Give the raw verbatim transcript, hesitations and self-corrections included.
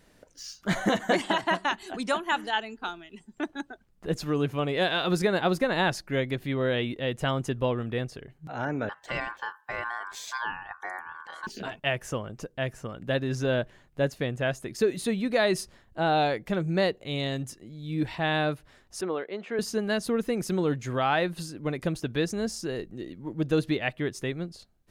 We don't have that in common. That's really funny. I, I was gonna I was gonna ask Greg if you were a, a talented ballroom dancer. I'm a uh, excellent, excellent. That is uh that's fantastic. So so you guys uh kind of met and you have similar interests and that sort of thing, similar drives when it comes to business. Uh, would those be accurate statements?